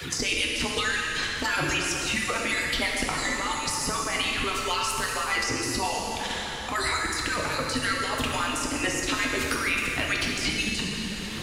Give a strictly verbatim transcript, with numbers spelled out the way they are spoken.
Stadium to learn that at least two Americans are among so many who have lost their lives and soul. Our hearts go out to their loved ones in this time of grief, and we continue to